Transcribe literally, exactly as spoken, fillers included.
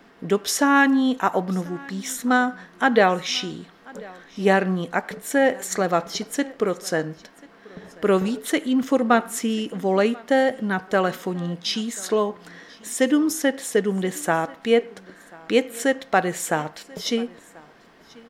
dopsání a obnovu písma a další. Jarní akce sleva třicet procent. Pro více informací volejte na telefonní číslo sedm set sedmdesát pět pět set padesát tři